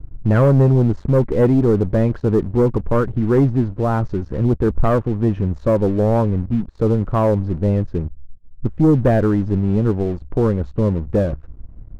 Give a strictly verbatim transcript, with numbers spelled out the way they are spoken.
Now and then when the smoke eddied or the banks of it broke apart, he raised his glasses, and with their powerful vision saw the long and deep Southern columns advancing, the field batteries in the intervals pouring a storm of death.